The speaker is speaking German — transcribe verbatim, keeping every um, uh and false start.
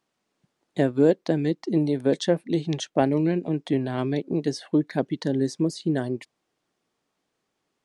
Er wird damit in die wirtschaftlichen Spannungen und Dynamiken des Frühkapitalismus hineingezogen.